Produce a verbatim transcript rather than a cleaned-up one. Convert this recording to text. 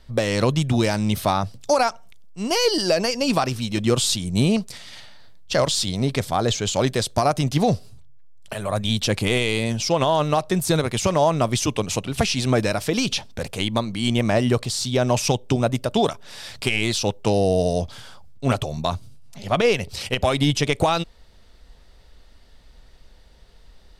Bero di due anni fa. Ora, nel, nei, nei vari video di Orsini, c'è Orsini che fa le sue solite sparate in tivù. E allora dice che suo nonno, attenzione perché suo nonno ha vissuto sotto il fascismo ed era felice, perché i bambini è meglio che siano sotto una dittatura che sotto una tomba. E va bene. E poi dice che quando